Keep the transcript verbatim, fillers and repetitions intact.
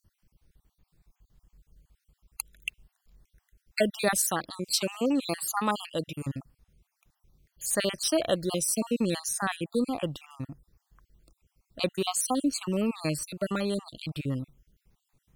Aduasa nkyɛmu mmiɛnsa ma yɛ aduonu. Sɛ yɛkyɛ aduasa mmiɛnsa a yɛbɛnya aduonu. Aduasa nkyɛmu mmiɛnsa bɛma yɛnya aduonu.